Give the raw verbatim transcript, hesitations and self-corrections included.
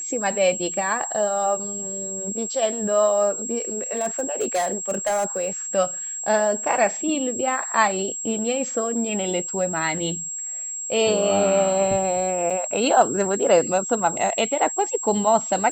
Matetica, ehm, dicendo, di- la Solerica riportava questo, eh, cara Silvia, hai i miei sogni nelle tue mani. Wow. E, e io devo dire, ma, insomma, ed era quasi commossa, ma